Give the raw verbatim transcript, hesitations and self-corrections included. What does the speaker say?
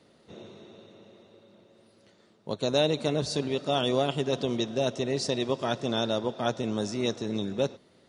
وكذلك نفس البقاع واحدة بالذات ليس لبقعة على بقعة مزية البت